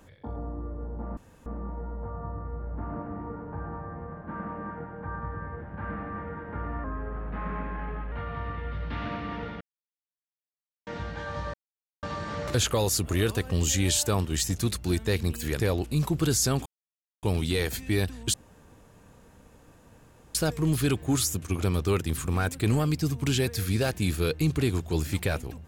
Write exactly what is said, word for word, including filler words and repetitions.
A Escola Superior de Tecnologia e Gestão do Instituto Politécnico de Viana, em cooperação com o I E F P, está a promover o curso de Programador de Informática no âmbito do projeto Vida Ativa Emprego Qualificado.